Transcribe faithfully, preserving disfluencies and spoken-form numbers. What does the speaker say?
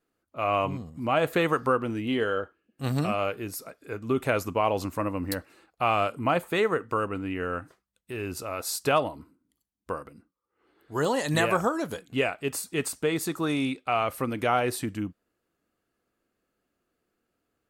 Um, mm. My favorite bourbon of the year mm-hmm. uh, is uh, Luke has the bottles in front of him here. Uh, my favorite bourbon of the year is uh, Stellum bourbon. Really? I never yeah. heard of it. Yeah, it's it's basically uh, from the guys who do